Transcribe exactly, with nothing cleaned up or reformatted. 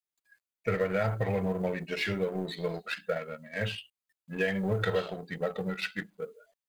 Treballà per la normalització de l'ús de l'occità aranès, llengua que va cultivar com a escriptora.